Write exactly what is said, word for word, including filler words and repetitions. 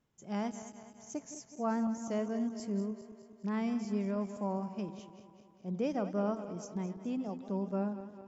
S six one seven two nine zero four H and date of birth is nineteenth October